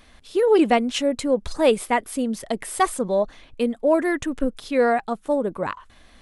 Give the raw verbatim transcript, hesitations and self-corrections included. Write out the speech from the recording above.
Here we venture to a place that seems accessible in order to procure a photograph.